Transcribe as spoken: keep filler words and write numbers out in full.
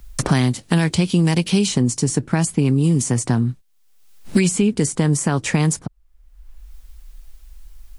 plant and are taking medications to suppress the immune system. Received a stem cell transplant.